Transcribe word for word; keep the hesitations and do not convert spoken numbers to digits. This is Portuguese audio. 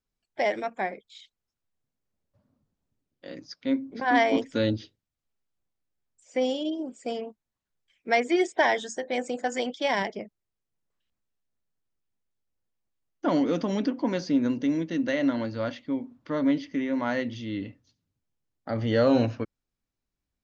Espera uma parte. É isso que é, isso que é Mas, importante. sim, sim. Mas e estágio? Você pensa em fazer em que área? Então, eu tô muito no começo ainda, não tenho muita ideia não, mas eu acho que eu provavelmente queria uma área de avião,